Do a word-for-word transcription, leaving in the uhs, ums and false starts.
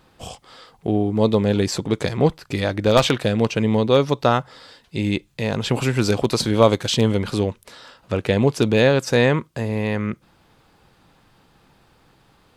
הוא מאוד דומה לעיסוק בקיימות, כי ההגדרה של קיימות שאני מאוד אוהב אותה, היא, אנשים חושבים שזה איכות הסביבה וקשים ומחזור, אבל קיימות זה בעצם